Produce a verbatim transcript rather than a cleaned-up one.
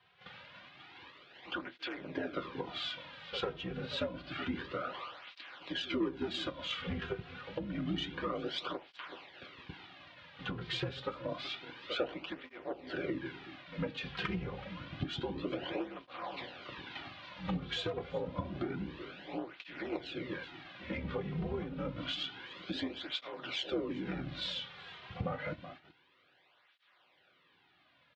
Toen ik tweeëndertig was, zat je in hetzelfde vliegtuig. De stewardess zelfs vliegen om je muzikale straf. Toen ik zestig was, zag ik je weer optreden met je trio. Je stond er weer helemaal. Nu ik zelf al oud ben, hoor ik je weer zingen. Een van je mooie nummers, sinds het oude Story Ends. Maar het maakt